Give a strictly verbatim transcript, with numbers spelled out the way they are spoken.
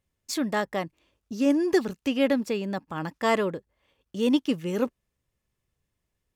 കാശുണ്ടാക്കാൻ എന്ത് വൃത്തികേടും ചെയ്യുന്ന പണക്കാരോട് എനിക്ക് വെറു